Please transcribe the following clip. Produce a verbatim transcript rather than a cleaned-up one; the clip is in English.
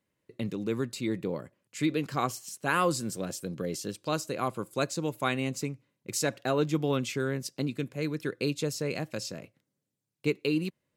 and delivered to your door. Treatment costs thousands less than braces, plus they offer flexible financing, accept eligible insurance, and you can pay with your H S A F S A. Get eighty